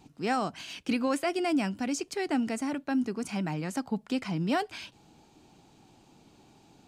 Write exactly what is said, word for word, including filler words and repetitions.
고요. 그리고 싹이 난 양파를 식초에 담가서 하룻밤 두고 잘 말려서 곱게 갈면